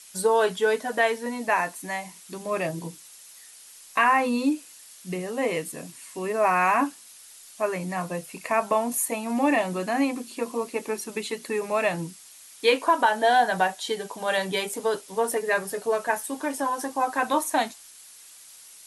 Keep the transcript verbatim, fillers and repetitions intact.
de oito a dez unidades, né, do morango. Aí, beleza, fui lá, falei, não, vai ficar bom sem o morango. Eu não lembro o que eu coloquei pra substituir o morango. E aí, com a banana batida com o morango, e aí, se você quiser, você coloca açúcar, se não, você coloca adoçante.